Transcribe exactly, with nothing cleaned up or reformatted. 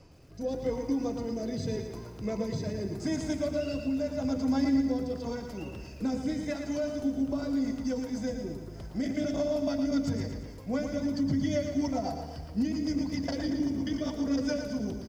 Tuwape huduma, tuimarishe maisha yenu. Sisi tunataka kuleta matumaini kwa watoto wetu, na sisi hatuwezi kukubali jeuri zenu. Mimi naomba nyote mwende mtupigie kura. Nyinyi mkijaribu kuiba kura zetu